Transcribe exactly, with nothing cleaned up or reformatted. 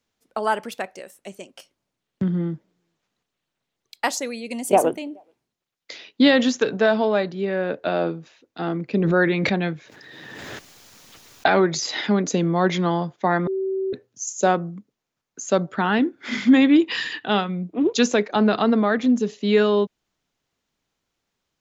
a lot of perspective, I think. Mm-hmm. Ashley, were you going to say yeah, something? Yeah, just the, the whole idea of um, converting kind of, I would, I wouldn't say marginal farm, sub, subprime, maybe, um, mm-hmm. just like on the, on the margins of field,